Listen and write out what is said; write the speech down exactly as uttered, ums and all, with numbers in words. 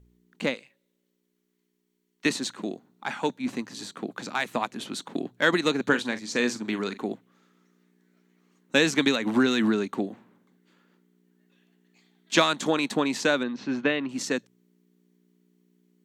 Okay. This is cool. I hope you think this is cool because I thought this was cool. Everybody look at the person next to you and say, this is going to be really cool. This is going to be like really, really cool. John twenty, twenty-seven says, then he said,